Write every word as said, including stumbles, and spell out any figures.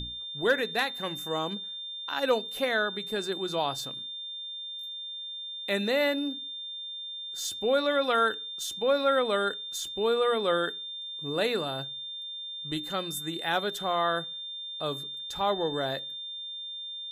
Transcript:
Where did that come from? I don't care because it was awesome. And then, spoiler alert, spoiler alert, spoiler alert, Layla becomes the avatar of Taweret